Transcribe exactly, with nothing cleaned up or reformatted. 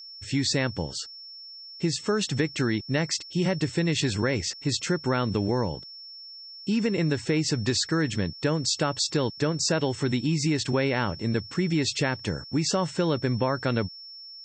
few samples. His first victory. Next, he had to finish his race, his trip round the world. Even in the face of discouragement, don't stop still, don't settle for the easiest way out. In the previous chapter, we saw Philip embark on a